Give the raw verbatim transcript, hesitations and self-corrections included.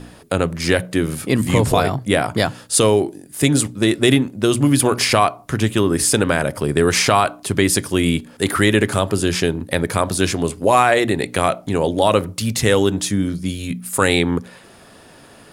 an objective in viewpoint. Profile. Yeah. Yeah. So things they, they didn't those movies weren't shot particularly cinematically. They were shot to basically they created a composition, and the composition was wide, and it got, you know, a lot of detail into the frame.